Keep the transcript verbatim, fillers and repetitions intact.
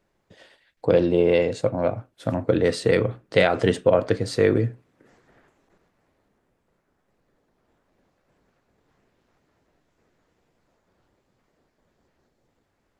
Quelli sono, sono quelli che seguo. Te altri sport che segui?